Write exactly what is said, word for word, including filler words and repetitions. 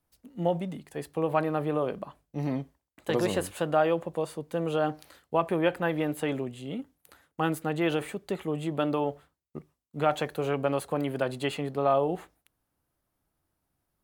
Moby Dick, to jest polowanie na wieloryba. Mhm. Te gry się sprzedają po prostu tym, że łapią jak najwięcej ludzi, mając nadzieję, że wśród tych ludzi będą gracze, którzy będą skłonni wydać dziesięć dolarów,